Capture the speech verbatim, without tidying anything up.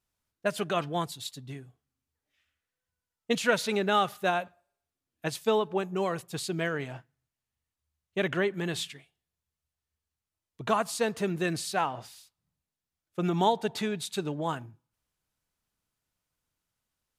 That's what God wants us to do. Interesting enough that as Philip went north to Samaria, he had a great ministry. But God sent him then south, from the multitudes to the one.